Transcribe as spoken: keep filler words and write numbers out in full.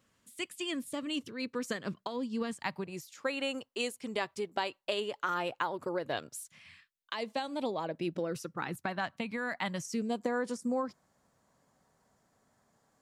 sixty and seventy-three percent of all U S equities trading is conducted by A I algorithms. I've found that a lot of people are surprised by that figure and assume that there are just more